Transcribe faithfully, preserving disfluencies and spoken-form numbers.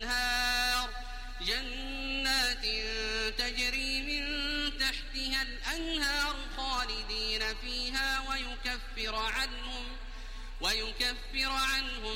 جنات تجري من تحتها الأنهار خالدين فيها ويكفر عنهم ويكفر عنهم